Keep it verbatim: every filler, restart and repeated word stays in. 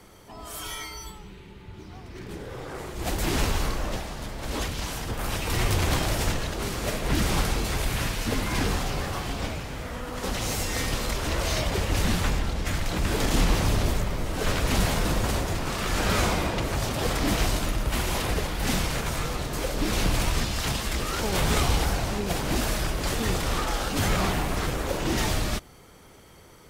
Four, three, two, one.